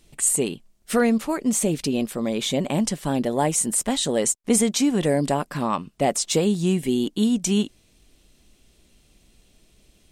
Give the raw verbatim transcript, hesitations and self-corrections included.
C. For important safety information and to find a licensed specialist, visit Juvederm dot com. That's J U V E D.